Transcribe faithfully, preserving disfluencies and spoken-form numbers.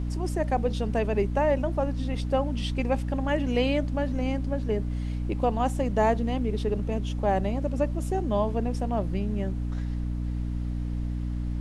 Se você acaba de jantar e vai deitar, ele não faz a digestão, diz que ele vai ficando mais lento, mais lento, mais lento. E com a nossa idade, né, amiga, chegando perto dos quarenta, apesar que você é nova, né, você é novinha.